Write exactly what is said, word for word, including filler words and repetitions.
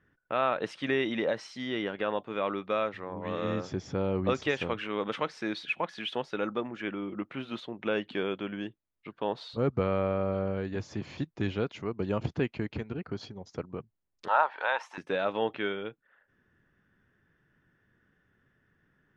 Ah, est-ce qu'il est, il est assis et il regarde un peu vers le bas, genre. Oui, euh, c'est ça, oui, Ok, c'est je crois ça. que je vois. Bah, je crois que c'est, je crois que c'est justement c'est l'album où j'ai le, le plus de sons de like euh, de lui, je pense. Ouais, bah, il y a ses feats déjà, tu vois. Bah, il y a un feat avec euh, Kendrick aussi dans cet album. Ah, ouais, c'était avant que.